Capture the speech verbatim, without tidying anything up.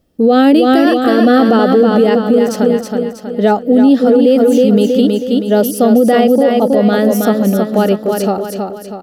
वाणीका आमा बाबु व्याकुल छन् र उनीहरूले छिमेकी र समुदायको अपमान सहनु परेको छ।